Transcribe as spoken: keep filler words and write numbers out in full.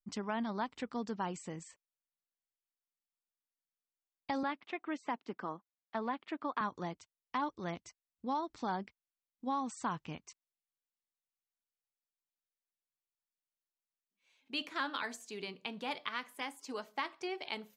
to run electrical devices. Electric receptacle, electrical outlet, outlet, wall plug, wall socket. Become our student and get access to effective and